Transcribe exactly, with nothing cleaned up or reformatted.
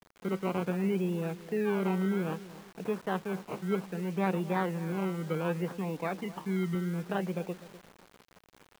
preparata venire tre ore în mână. Acestea a fost este nu doar idealul meu de la S D S nouă încoace, ci din tragerea